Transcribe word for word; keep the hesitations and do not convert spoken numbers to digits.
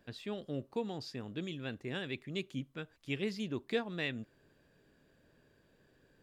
ont commencé en deux mille vingt et un avec une équipe qui réside au cœur même